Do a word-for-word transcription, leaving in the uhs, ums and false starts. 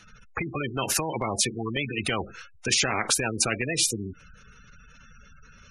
people who've not thought about it will immediately go, the Sharks, the antagonist, and